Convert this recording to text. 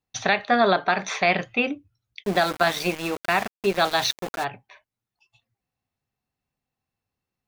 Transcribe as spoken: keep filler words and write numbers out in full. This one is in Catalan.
Es tracta de la part fèrtil del basidiocarp i de l'ascocarp.